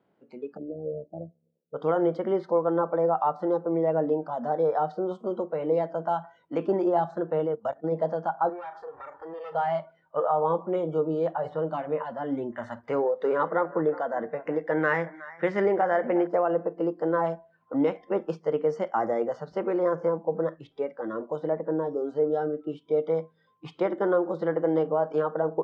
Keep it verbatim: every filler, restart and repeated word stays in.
तो क्लिक कर लेंगे यहाँ पर। तो थोड़ा नीचे के लिए स्क्रॉल करना पड़ेगा, ऑप्शन यहाँ पे मिल जाएगा लिंक आधार। ये ऑप्शन दोस्तों तो पहले ही आता था, लेकिन ये ऑप्शन पहले वर्क नहीं करता था, अब ये ऑप्शन वर्क करने लगा है और अब आप अपने जो भी है आयुष्मान कार्ड में आधार लिंक कर सकते हो। तो यहाँ पर आपको लिंक आधार पे क्लिक करना है, फिर से लिंक आधार पे नीचे वाले पे क्लिक करना है और नेक्स्ट पेज इस तरीके से आ जाएगा। सबसे पहले यहाँ से आपको अपना स्टेट का नाम को सिलेक्ट करना है, जो से भी आपकी स्टेट है। स्टेट का नाम को सिलेक्ट करने के बाद यहाँ पर आपको